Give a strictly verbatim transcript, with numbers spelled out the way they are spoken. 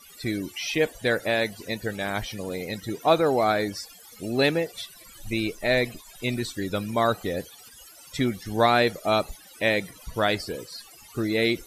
to ship their eggs internationally and to otherwise limit the egg industry, the market, to drive up egg prices, create